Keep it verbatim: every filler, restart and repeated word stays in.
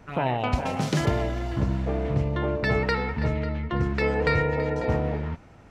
Fall.